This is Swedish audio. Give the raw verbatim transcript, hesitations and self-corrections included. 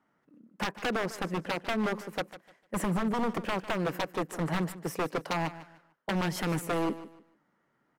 tackade oss för att vi pratade om det också. För att, liksom, han vill inte prata om det för att det är ett sånt hemskt beslut att ta om man känner sig